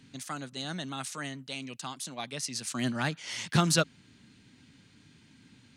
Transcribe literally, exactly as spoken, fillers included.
in front of them, and my friend Daniel Thompson, well, I guess he's a friend, right, comes up